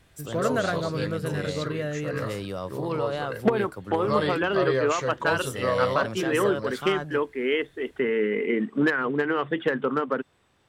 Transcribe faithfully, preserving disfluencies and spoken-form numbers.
¿Por dónde arrancamos entonces la recorrida de viernes? Bueno, podemos hablar de lo que va a pasar a partir de hoy, por ejemplo, que es este una, una nueva fecha del torneo